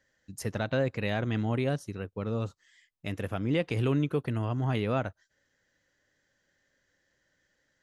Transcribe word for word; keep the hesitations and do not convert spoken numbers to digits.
Se trata de crear memorias y recuerdos entre familia, que es lo único que nos vamos a llevar.